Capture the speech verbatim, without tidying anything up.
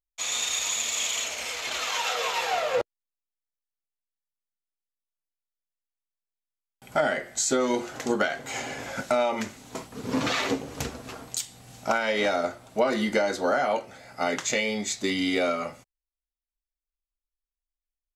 Alright, so we're back. Um, I, uh, while you guys were out, I changed the, uh,